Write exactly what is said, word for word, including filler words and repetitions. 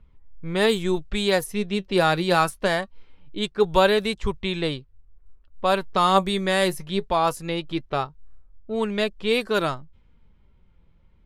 में यूपीऐस्ससी दी त्यारी आस्तै इक ब'रे दी छुट्टी लेई, पर तां बी में इसगी पास नेईं कीता। हून में केह् करां?